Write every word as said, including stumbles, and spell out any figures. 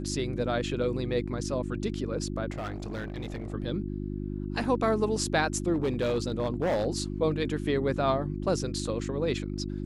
seeing that I should only make myself ridiculous by trying to learn anything from him. I hope our little spats through windows and on walls won't interfere with our pleasant social relations.